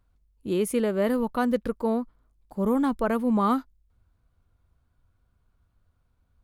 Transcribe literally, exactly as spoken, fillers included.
ஏசில வேற உக்காந்துட்டு இருக்கோம் கொரோனா பரவுமா?